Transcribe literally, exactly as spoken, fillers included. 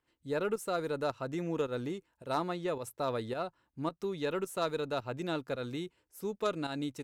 ಎರಡು ಸಾವಿರದ ಹದಿಮೂರರಲ್ಲಿ ರಾಮಯ್ಯ ವಸ್ತಾವಯ್ಯ ಮತ್ತು ಎರಡು ಸಾವಿರದ ಹದಿನಾಲ್ಕರಲ್ಲಿ ಸೂಪರ್ ನಾನಿ